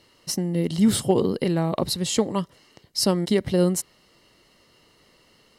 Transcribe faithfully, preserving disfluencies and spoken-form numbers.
sådan, øh, livsråd eller observationer, som giver pladen